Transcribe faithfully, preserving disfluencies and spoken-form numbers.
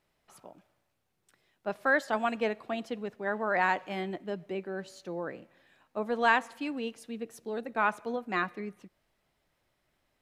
gospel. But first, I want to get acquainted with where we're at in the bigger story. Over the last few weeks, we've explored the Gospel of Matthew through